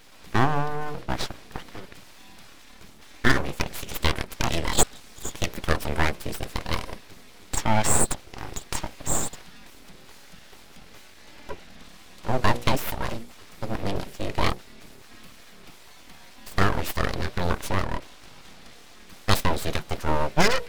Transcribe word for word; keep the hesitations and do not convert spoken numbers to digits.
You'd have to draw